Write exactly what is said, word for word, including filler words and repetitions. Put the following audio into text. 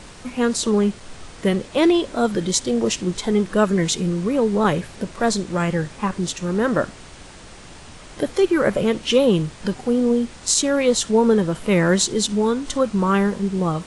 handsomely than any of the distinguished lieutenant governors in real life the present writer happens to remember. The figure of Aunt Jane, the queenly, serious woman of affairs, is one to admire and love.